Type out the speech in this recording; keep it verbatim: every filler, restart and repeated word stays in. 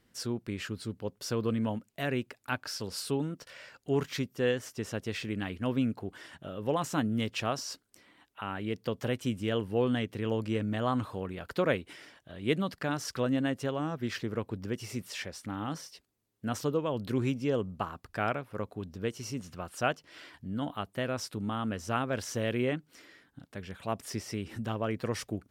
vedcu, píšucu pod pseudonymom Erik Axel Sund. Určite ste sa tešili na ich novinku. Volá sa Nečas a je to tretí diel voľnej trilógie Melanchólia, ktorej jednotka Sklenené tela vyšli v roku dvetisícšestnásť. Nasledoval druhý diel Bábkar v roku dvetisícdvadsať. No a teraz tu máme záver série, takže chlapci si dávali trošku